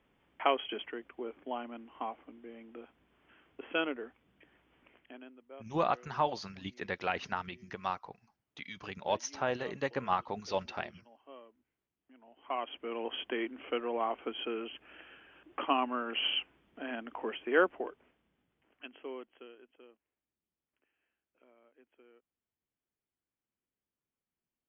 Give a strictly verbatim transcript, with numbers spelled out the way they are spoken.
House district, with Lyman Hoffman being the, the senator. Nur Attenhausen liegt in der gleichnamigen Gemarkung, die übrigen Ortsteile in der Gemarkung Sontheim. Hospital, state and federal offices, commerce, and of course the airport. And so it's a it's a uh, it's a